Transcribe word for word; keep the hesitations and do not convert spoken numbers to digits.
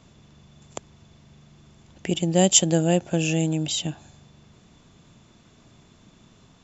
передача давай поженимся